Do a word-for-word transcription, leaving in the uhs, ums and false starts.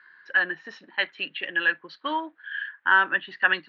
an assistant head teacher in a local school, um, and she's coming to